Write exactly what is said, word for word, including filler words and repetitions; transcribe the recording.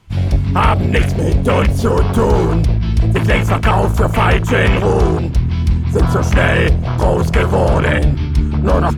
Haben nichts mit uns zu tun, sind längst verkauft für falschen Ruhm, sind so schnell groß geworden, nur noch